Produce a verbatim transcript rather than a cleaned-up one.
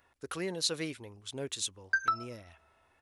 The clearness of evening was noticeable in the air.